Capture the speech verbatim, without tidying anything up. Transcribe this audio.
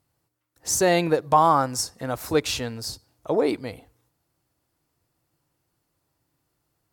saying that bonds and afflictions await me.